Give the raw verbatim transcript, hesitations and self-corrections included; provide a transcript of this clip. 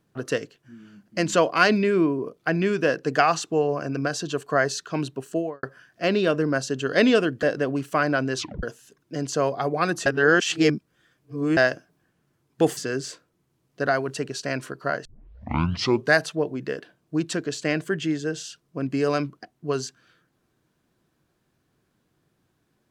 to take. Mm-hmm. And so I knew I knew that the gospel and the message of Christ comes before any other message or any other debt that we find on this earth. And so I wanted to there she gave me that before that I would take a stand for Christ. And so that's what we did. We took a stand for Jesus when B L M was